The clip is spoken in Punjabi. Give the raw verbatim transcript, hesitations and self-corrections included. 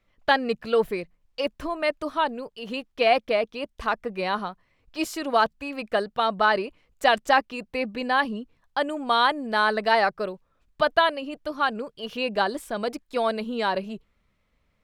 ਤਾਂ ਨਿਕਲੋ ਫਿਰ ਇੱਥੋਂ ਮੈਂ ਤੁਹਾਨੂੰ ਇਹ ਕਹਿ ਕਹਿ ਕੇ ਥੱਕ ਗਿਆ ਹਾਂ ਕੀ ਸ਼ੁਰੂਆਤੀ ਵਿਕਲਪਾਂ ਬਾਰੇ ਚਰਚਾ ਕੀਤੇ ਬਿਨਾਂ ਹੀ ਅਨੁਮਾਨ ਨਾ ਲਗਾਇਆ ਕਰੋ। ਪਤਾ ਨਹੀਂ ਤੁਹਾਨੂੰ ਇਹ ਗੱਲ ਸਮਝ ਕਿਉਂ ਨਹੀਂ ਆ ਰਹੀ।